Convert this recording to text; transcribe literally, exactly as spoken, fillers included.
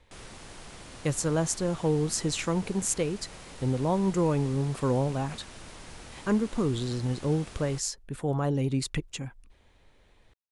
Yet Celesta holds his shrunken state in the long drawing-room for all that, and reposes in his old place before my lady's picture.